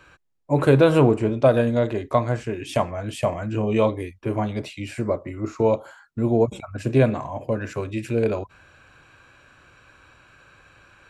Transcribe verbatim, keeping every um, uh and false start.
OK，但是我觉得大家应该给刚开始想完想完之后，要给对方一个提示吧。比如说，如果我想的是电脑或者手机之类的，